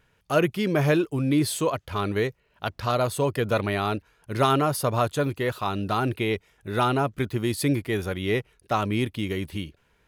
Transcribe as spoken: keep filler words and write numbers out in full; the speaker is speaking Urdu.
ارکی محل انیس سو اٹھانوے اٹھارہ سو کے درمیان رانا سبھا چند کے خاندان کے رانا پرتھوی سنگھ کے ذریعے تعمیر کی گئی تھی۔